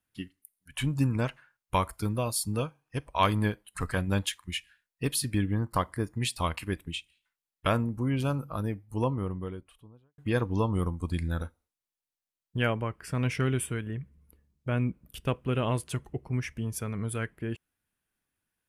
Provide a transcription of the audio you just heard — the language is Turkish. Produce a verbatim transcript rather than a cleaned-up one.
Ki bütün dinler baktığında aslında hep aynı kökenden çıkmış. Hepsi birbirini taklit etmiş, takip etmiş. Ben bu yüzden hani bulamıyorum, böyle tutunacak bir yer bulamıyorum bu dinlere. Ya bak sana şöyle söyleyeyim. Ben kitapları az çok okumuş bir insanım. Özellikle